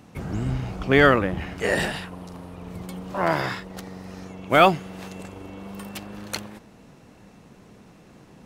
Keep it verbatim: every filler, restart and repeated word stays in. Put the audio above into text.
Mm, clearly. Yeah. Uh, well...